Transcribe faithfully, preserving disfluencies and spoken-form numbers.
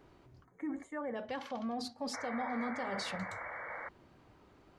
Culture et la performance constamment en interaction.